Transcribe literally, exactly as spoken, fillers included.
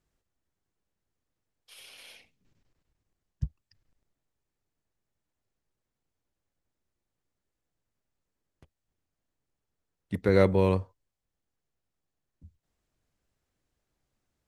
E pegar a bola.